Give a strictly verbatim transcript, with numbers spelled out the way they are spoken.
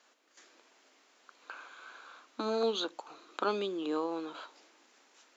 музыку про миньонов